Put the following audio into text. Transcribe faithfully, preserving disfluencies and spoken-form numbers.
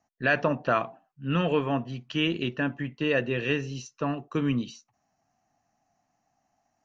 L'attentat, non revendiqué, est imputé à des résistants communistes.